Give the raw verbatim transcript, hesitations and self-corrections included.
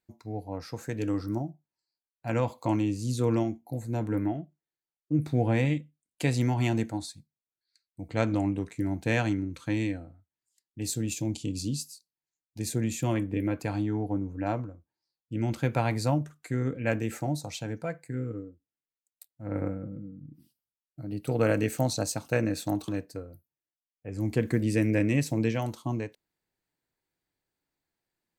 pour chauffer des logements, alors qu'en les isolant convenablement, on pourrait quasiment rien dépenser. Donc là, dans le documentaire, il montrait euh, les solutions qui existent, des solutions avec des matériaux renouvelables. Il montrait par exemple que la Défense, alors je ne savais pas que euh, les tours de la Défense, là, certaines, elles sont en train d'être, euh, elles ont quelques dizaines d'années, sont déjà en train d'être